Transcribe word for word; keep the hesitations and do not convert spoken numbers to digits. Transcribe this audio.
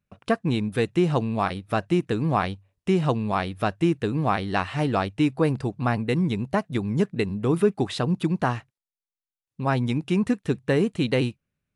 trắc nghiệm về tia hồng ngoại và tia tử ngoại. Tia hồng ngoại và tia tử ngoại là hai loại tia quen thuộc mang đến những tác dụng nhất định đối với cuộc sống chúng ta. Ngoài những kiến thức thực tế thì đây